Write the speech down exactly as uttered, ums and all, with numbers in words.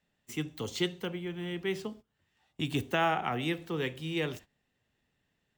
ciento ochenta millones de pesos y que está abierto de aquí al